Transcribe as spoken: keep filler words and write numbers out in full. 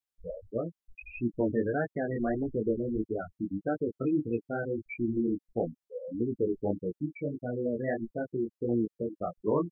și Confederația are mai multe domenii de activitate, printre care și Military Competition, care în realitate este un spectacol